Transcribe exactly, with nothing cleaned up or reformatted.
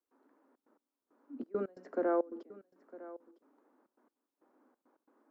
юность караоке